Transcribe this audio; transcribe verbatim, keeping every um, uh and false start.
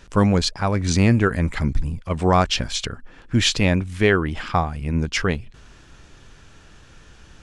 firm was Alexander and Company of Rochester, who stand very high in the trade.